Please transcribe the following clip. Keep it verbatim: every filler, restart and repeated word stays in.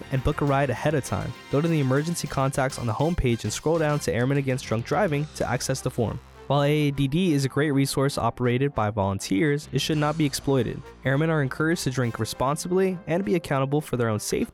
and book a ride ahead of time. Go to the emergency contacts on the homepage and scroll down to Airmen Against Drunk Driving to access the form. While A A D D is a great resource operated by volunteers, it should not be exploited. Airmen are encouraged to drink responsibly and be accountable for their own safety